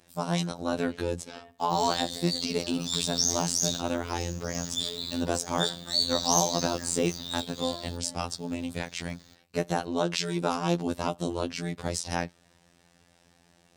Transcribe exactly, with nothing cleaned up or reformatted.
fine leather goods, all at fifty to eighty percent less than other high-end brands. And the best part? They're all about safe, ethical, and responsible manufacturing. Get that luxury vibe without the luxury price tag.